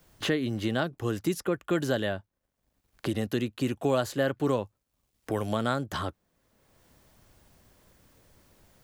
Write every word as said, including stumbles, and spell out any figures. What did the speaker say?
च्या इंजिनाक भलतीच कटकट जाल्या. कितें तरी किरकोळ आसल्यार पुरो, पूण मनांत धाक